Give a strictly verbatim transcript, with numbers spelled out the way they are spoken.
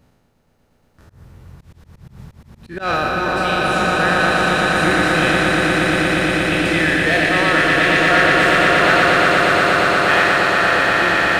two thousand fourteen